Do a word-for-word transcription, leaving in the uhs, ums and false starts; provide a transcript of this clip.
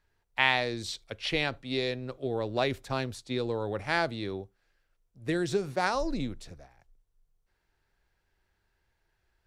as a champion or a lifetime Steeler or what have you, there's a value to that.